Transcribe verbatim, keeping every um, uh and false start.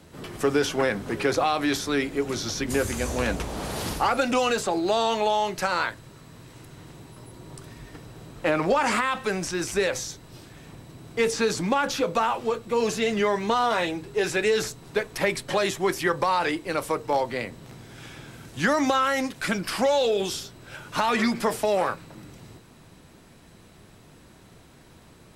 for this win, because obviously it was a significant win. I've been doing this a long, long time. And what happens is this. It's as much about what goes in your mind as it is that takes place with your body in a football game. Your mind controls how you perform.